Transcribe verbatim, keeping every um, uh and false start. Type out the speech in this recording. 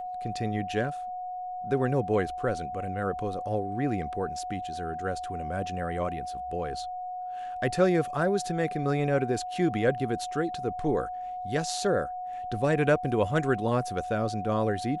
continued Jeff. There were no boys present, but in Mariposa all really important speeches are addressed to an imaginary audience of boys. I tell you, if I was to make a million out of this Q B, I'd give it straight to the poor. Yes, sir. Divide it up into a hundred lots of a thousand dollars each.